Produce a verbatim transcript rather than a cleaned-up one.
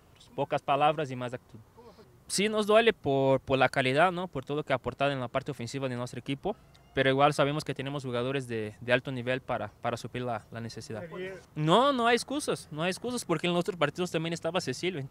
Pocas palabras y más actitud. Sí nos duele por, por la calidad, ¿no? Por todo lo que ha aportado en la parte ofensiva de nuestro equipo, pero igual sabemos que tenemos jugadores de, de alto nivel para, para suplir la, la necesidad. No, no hay excusas, no hay excusas porque en los otros partidos también estaba Cecilio.